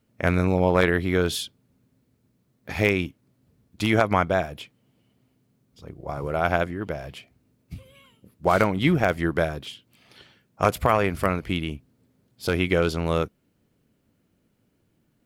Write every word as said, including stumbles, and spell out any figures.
And then a little while later, he goes, hey, do you have my badge? It's like, why would I have your badge? Why don't you have your badge? Oh, it's probably in front of the P D. So he goes and looks.